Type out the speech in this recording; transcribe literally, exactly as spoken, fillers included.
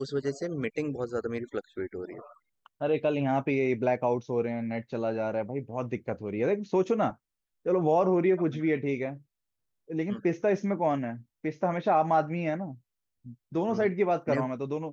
उस वजह से मीटिंग बहुत ज्यादा मेरी फ्लक्चुएट हो रही है। अरे कल यहाँ पे ये ब्लैकआउट्स हो रहे हैं, नेट चला जा रहा है भाई, बहुत दिक्कत हो रही है। देख सोचो ना, चलो वॉर हो रही है कुछ भी है ठीक है, लेकिन हम्म। पिसता इसमें कौन है? पिसता हमेशा आम आदमी है ना। दोनों हम्म। साइड की बात कर नहीं, रहा हूँ मैं तो, दोनों